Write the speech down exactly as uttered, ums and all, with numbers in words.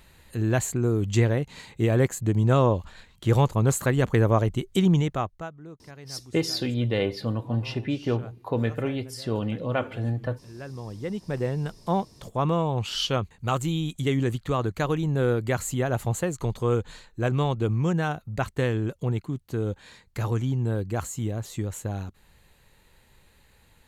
Laszlo Djere et Alex de Minaur, qui rentre en Australie après avoir été éliminé par Pablo Carrena Busta. Spesso gli dei sono concepiti come proiezioni o rappresentazioni. L'Allemand Yannick Madden en trois manches. Mardi, il y a eu la victoire de Caroline Garcia, la Française, contre l'Allemande Mona Bartel. On écoute Caroline Garcia sur sa